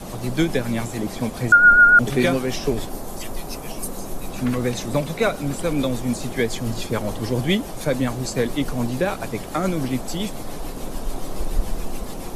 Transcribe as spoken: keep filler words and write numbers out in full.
Les deux dernières élections présidentielles, on fait une mauvaise chose. C'est une mauvaise chose. En tout cas, nous sommes dans une situation différente aujourd'hui. Fabien Roussel est candidat avec un objectif,